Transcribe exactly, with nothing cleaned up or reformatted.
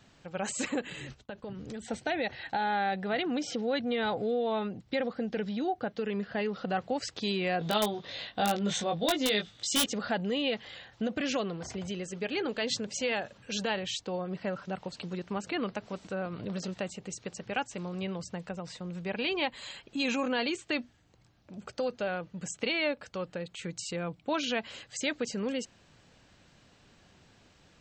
раз в таком составе. Говорим мы сегодня о первых интервью, которые Михаил Ходорковский дал на «Свободе». Все эти выходные напряженно мы следили за Берлином. Конечно, все ждали, что Михаил Ходорковский будет в Москве, но так вот в результате этой спецоперации молниеносно оказался он в Берлине. И журналисты, кто-то быстрее, кто-то чуть позже, все потянулись